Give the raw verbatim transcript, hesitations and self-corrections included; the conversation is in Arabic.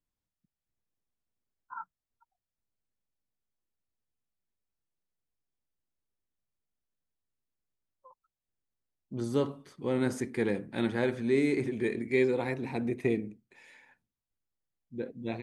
بالظبط، وانا نفس الكلام، انا مش عارف ليه الجايزه راحت لحد تاني. ده ده